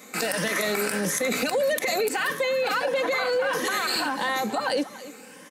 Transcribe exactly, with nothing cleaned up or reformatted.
Dickens. Oh, look at him, he's happy. Hi, Dickens. Uh, but